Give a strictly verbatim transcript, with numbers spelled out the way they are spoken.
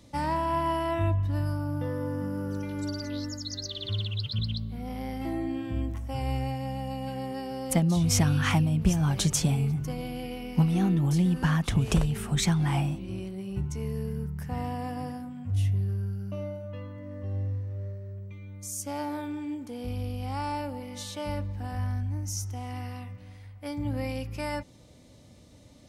在梦想还没变老之前，我们要努力把土地扶上来。